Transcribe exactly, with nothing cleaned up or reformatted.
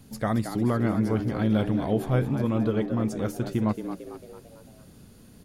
gar nicht so lange an solchen Einleitungen aufhalten, sondern direkt mal ins erste Thema.